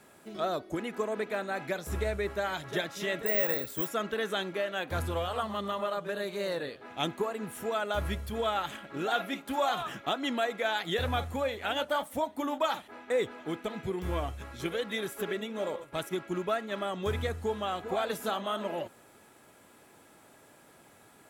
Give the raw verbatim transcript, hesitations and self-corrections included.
Kuni korobeka na garsiga beta giacentere soixante-treize angana kasoro ala manamara beregere. Encore une fois la victoire, la victoire. Ami Maïga, yerma koi, angata fo Kuluba. Eh, autant pour moi, je vais dire Sebeningoro parce que Kuluba nyama morike koma kwale samanoro.